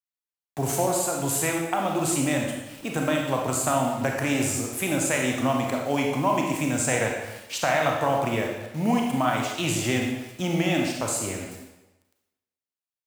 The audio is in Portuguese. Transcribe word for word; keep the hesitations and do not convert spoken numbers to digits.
por força do seu amadurecimento e também pela pressão da crise financeira e económica ou económica e financeira, está ela própria muito mais exigente e menos paciente.